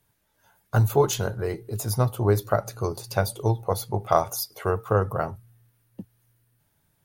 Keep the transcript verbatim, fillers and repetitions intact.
Unfortunately, it is not always practical to test all possible paths through a program.